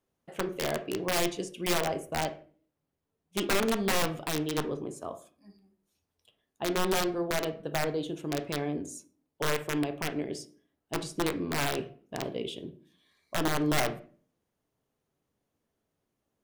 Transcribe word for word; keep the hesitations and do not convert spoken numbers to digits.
from therapy, where I just realized that the only love I needed was myself. Mm-hmm. I no longer wanted the validation from my parents or from my partners. I just needed my validation or my love.